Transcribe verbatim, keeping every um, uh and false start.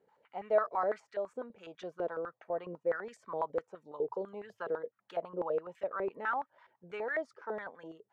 And there are still some pages that are reporting very small bits of local news that are getting away with it right now. There is currently